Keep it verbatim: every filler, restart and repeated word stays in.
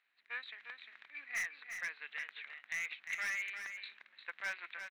Who has presidential ashtrays, Mister President?